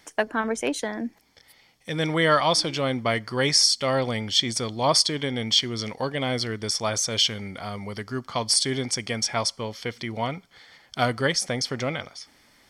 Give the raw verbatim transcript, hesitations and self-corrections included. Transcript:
of conversation. And then we are also joined by Grace Starling. She's a law student, and she was an organizer this last session um, with a group called Students Against House Bill fifty-one. Uh, Grace, thanks for joining us.